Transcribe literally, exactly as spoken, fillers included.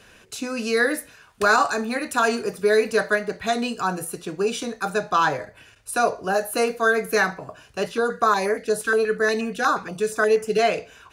Two years, well, I'm here to tell you it's very different depending on the situation of the buyer. So let's say, for example, that your buyer just started a brand new job and just started today.